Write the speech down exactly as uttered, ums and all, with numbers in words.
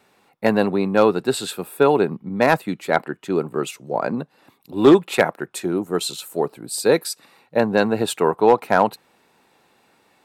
And then we know that this is fulfilled in Matthew chapter two and verse one, Luke chapter two, verses four through six, and then the historical account